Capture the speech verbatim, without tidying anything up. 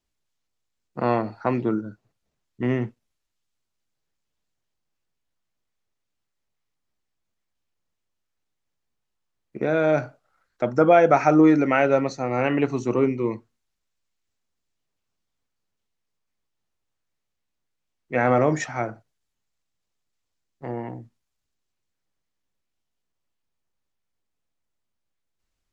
اه الحمد لله. امم. ياه. طب ده بقى يبقى حله ايه اللي معايا ده؟ مثلا هنعمل ايه في الزرارين دول؟ يعني ما لهمش حل؟ اه.